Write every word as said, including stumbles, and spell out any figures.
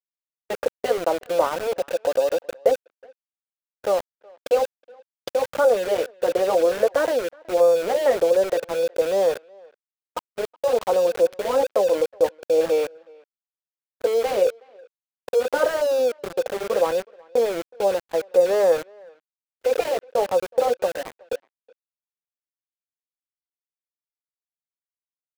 그때는 난 별로 안 행복했거든, 어렸을 때. 그래서 기억, 기억하는 게, 그러니까 내가 원래 다른 유치원 맨날 노는 데 다닐 때는 유치원 가는 걸 되게 좋아했던 걸로 기억해. 근데 그 다른 이제 공부를 많이 시키는 유치원에 갈 때는 되게 유치원 가기 싫어했던 것 같아.